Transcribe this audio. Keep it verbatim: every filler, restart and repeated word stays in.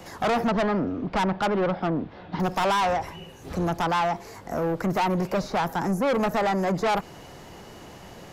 اروح مثلا كان قبل يروحون احنا طلايع، كنا طلايع وكنت انا بالكشافه نزور مثلا نجار